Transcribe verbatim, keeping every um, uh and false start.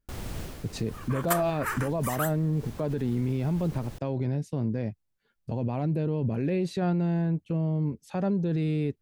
그치. 내가, 너가 말한 국가들이 이미 한 번 다 갔다 오긴 했었는데, 너가 말한 대로 말레이시아는 좀 사람들이